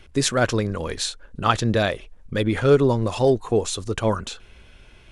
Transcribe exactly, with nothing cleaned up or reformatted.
This rattling noise, night and day, may be heard along the whole course of the torrent.